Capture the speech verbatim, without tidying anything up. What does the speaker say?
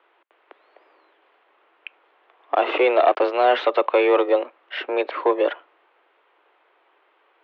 Афина, а ты знаешь, что такое Юрген Шмидхубер?